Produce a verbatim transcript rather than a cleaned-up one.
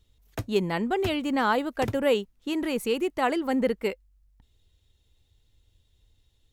என் நண்பன் எழுதின ஆய்வுக் கட்டுரை இன்றைய செய்தித்தாளில் வந்திருக்கு.